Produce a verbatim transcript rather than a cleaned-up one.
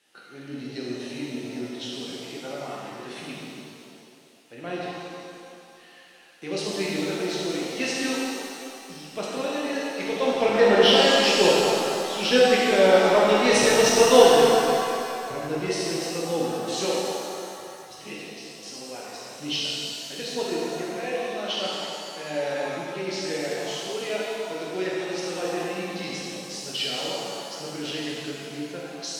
люди делают фильмы, делают историю, какие-то романы, это фильм. Понимаете? И вот смотрите, вот эта история. Если построили, и потом проблема решается, что сюжетных э, равновесие восстановлено. Равновесие восстановлено. Все. Встретились, целовались. Отлично. А теперь смотрим, какая наша э, библейская история, вот такое повествовательное действие. Сначала с напряжением конфликта,